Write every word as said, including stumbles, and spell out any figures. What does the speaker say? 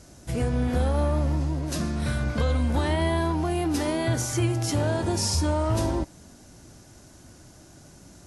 You know, but when we miss each other so